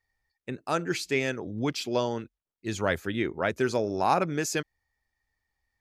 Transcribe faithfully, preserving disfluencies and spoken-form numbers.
and understand which loan is right for you, right? There's a lot of misinformation